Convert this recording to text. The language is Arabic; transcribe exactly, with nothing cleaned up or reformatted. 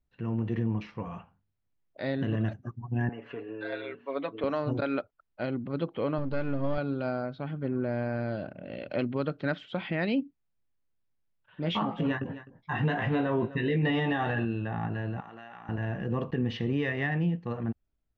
اللي هو مدير المشروع. ده اللي الب- نفهمه يعني في ال... في البرودكت اونر ده الصوت. ال- البرودكت اونر ده اللي هو ال- صاحب ال- البرودكت نفسه، صح يعني؟ ماشي. اه يعني احنا احنا لو اتكلمنا يعني على ال... على ال... على على إدارة المشاريع يعني طبعا